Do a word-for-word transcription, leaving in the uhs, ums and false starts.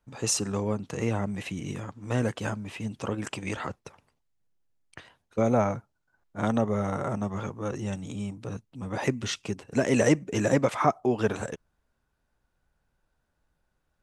بحس اللي هو انت ايه يا عم، في ايه يا عم، مالك يا عم، في إيه؟ انت راجل كبير حتى. فلا، انا ب... انا ب... ب... يعني ايه ب... ما بحبش كده. لا، العيب العيبه في حقه غير